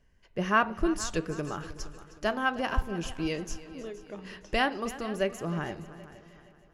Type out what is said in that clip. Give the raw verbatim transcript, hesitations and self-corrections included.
Wir haben Kunststücke gemacht. Dann haben wir Affen gespielt. Oh Gott. Bernd musste um sechs Uhr heim.